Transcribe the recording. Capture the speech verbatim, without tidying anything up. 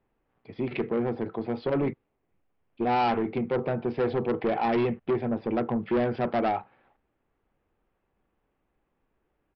Que sí, que puedes hacer cosas solo y claro, y qué importante es eso porque ahí empiezan a hacer la confianza para